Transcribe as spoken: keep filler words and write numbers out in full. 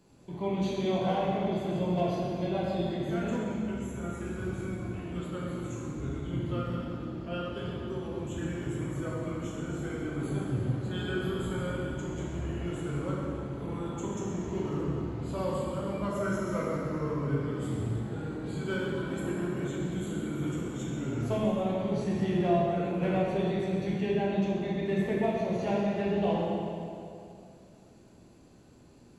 Bu konuşuluyor, harika bir sezon başladı. Neler söyleyeceksiniz? Yani çok mutluyuz. Yani seyircilerimizin göstermenizi çok mutluyuz. Dün zaten hayatta mutlu olduğum şey ne diyorsunuz? Yaptığım işleri seyircilerimizle. Seyircilerimize bu sene çok ciddi bir ilgi gösteriyorlar. Çok çok mutlu oluyorum. Sağ olsunlar. Onlar sayesinde zaten programları yapıyoruz. Bizi de desteklemek için bütün seyircilerimize çok teşekkür ederim. Son olarak bu siteyi de aldınız. Neler söyleyeceksiniz? Türkiye'den de çok büyük bir destek var. Sosyal medyada da alın.